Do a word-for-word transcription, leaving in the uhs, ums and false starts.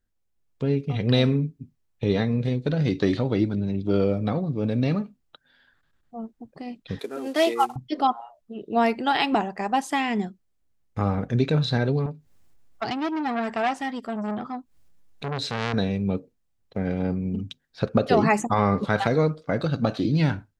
với cái hạt Ok. nêm thì ăn theo cái đó thì tùy khẩu vị mình, vừa nấu mình vừa nêm nếm á, Ờ, ok. thì cái đó Ừ, ok. thế còn, thế còn ngoài cái nỗi anh bảo là cá bát xa nhỉ? À, em biết cá sa đúng không? Còn anh biết nhưng mà ngoài cá bát xa thì còn gì nữa không? Cá sa này, mực và thịt ba Kiểu chỉ, hải sản. à, phải phải có phải có thịt ba chỉ nha.